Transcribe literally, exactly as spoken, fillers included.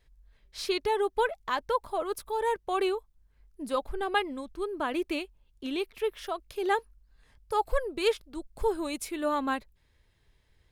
সেটার ওপর এত খরচ করার পরেও যখন আমার নতুন বাড়িতে ইলেকট্রিক শক খেলাম তখন বেশ দুঃখ হয়েছিল আমার।